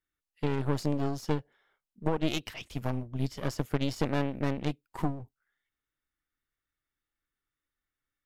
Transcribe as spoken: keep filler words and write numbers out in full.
øh, hos en ledelse, hvor det ikke rigtig var muligt, altså fordi simpelthen man ikke kunne